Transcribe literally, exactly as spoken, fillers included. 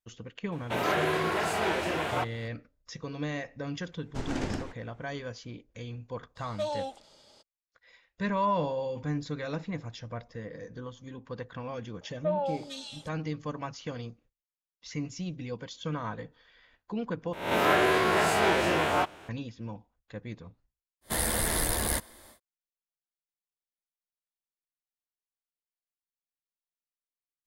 giusto, perché ho una visione che secondo me da un certo punto di vista, ok, la privacy è importante, però penso che alla fine faccia parte dello sviluppo tecnologico, cioè anche tante informazioni sensibili o personali comunque possono essere un meccanismo, capito?